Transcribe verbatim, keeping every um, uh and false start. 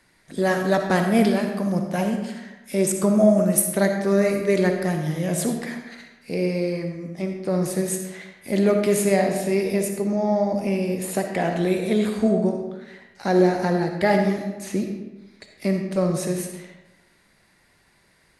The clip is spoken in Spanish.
La, la panela como tal es como un extracto de, de la caña de azúcar. Eh, entonces, eh, lo que se hace es como eh, sacarle el jugo a la, a la caña, ¿sí? Entonces,